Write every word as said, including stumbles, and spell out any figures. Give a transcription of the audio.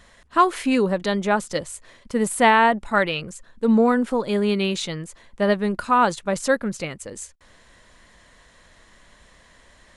How few have done justice to the sad partings, the mournful alienations that have been caused by circumstances.